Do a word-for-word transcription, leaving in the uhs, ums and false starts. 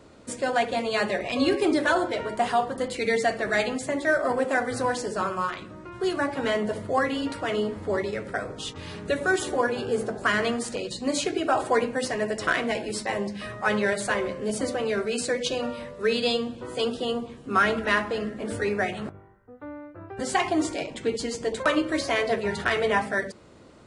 skill like any other, and you can develop it with the help of the tutors at the Writing Center or with our resources online. We recommend the forty twenty forty approach. The first forty is the planning stage, and this should be about forty percent of the time that you spend on your assignment. And this is when you're researching, reading, thinking, mind mapping, and free writing. The second stage, which is the twenty percent of your time and effort,